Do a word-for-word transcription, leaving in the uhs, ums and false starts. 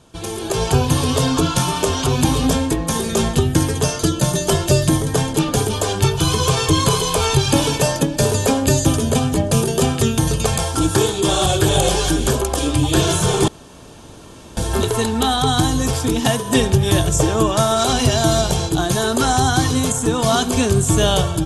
مثل مالك في هالدنيا سوايا، أنا مالي سواك إنسان.